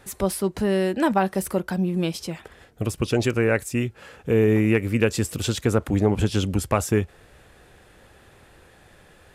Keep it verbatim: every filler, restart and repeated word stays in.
sposób na walkę z korkami w mieście. Rozpoczęcie tej akcji, jak widać, jest troszeczkę za późno, bo przecież buspasy